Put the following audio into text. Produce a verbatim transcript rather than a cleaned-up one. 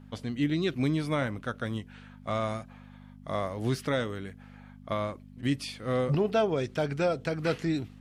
или нет, мы не знаем, как они а, а, выстраивали. А, ведь... А... Ну, давай, тогда, тогда ты